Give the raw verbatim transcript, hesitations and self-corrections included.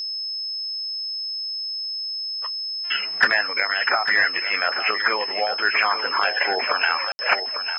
Command Montgomery, I copy your empty team message. Let's go with Walter Johnson High School for now. For now.